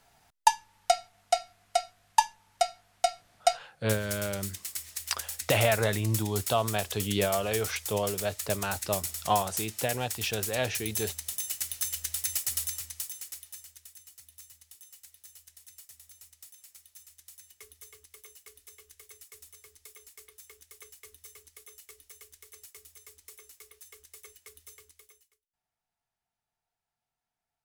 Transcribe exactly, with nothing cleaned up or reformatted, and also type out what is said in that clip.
ö, teherrel indultam, mert hogy ugye a Lajostól vettem át a, az éttermet, és az első idő